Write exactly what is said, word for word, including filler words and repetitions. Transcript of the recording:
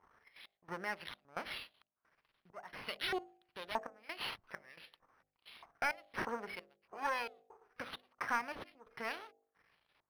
ו-מאה וחמש, בעשאים, אתה יודע כמה יש? כמה יש? אלף עשרים ושבע. וואו, כמה זה יותר?